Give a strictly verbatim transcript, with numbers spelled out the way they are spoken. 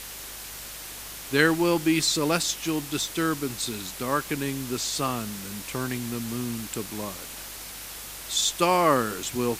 There will be celestial disturbances, darkening the sun and turning the moon to blood. Stars will